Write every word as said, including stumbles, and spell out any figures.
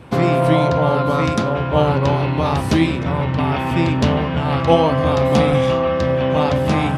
feet on my feet, on my feet, on my feet, on my feet.